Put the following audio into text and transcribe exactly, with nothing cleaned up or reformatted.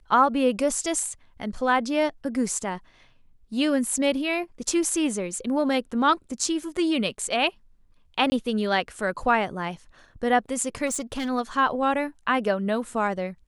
I'll be Augustus, and Pelagia Augusta. You and Smid here, the two Caesars, and we'll make the monk the chief of the eunuchs, eh? Anything you like for a quiet life, but up this accursed kennel of hot water, I go no farther.